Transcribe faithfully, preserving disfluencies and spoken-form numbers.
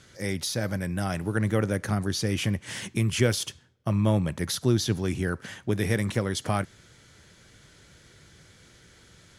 age seven and nine. We're going to go to that conversation in just a moment, exclusively here with the Hidden Killers pod.